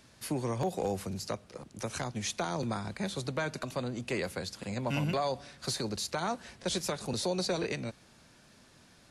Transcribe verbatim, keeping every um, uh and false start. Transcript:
Vroeger hoogovens, dat, dat gaat nu staal maken. Hè? Zoals de buitenkant van een IKEA-vestiging. Helemaal van mm-hmm. blauw geschilderd staal. Daar zit straks gewoon de zonnecellen in.